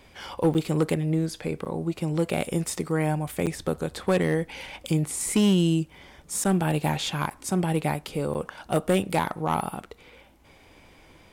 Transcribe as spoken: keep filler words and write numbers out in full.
or we can look at a newspaper, or we can look at Instagram or Facebook or Twitter and see somebody got shot, somebody got killed, a bank got robbed.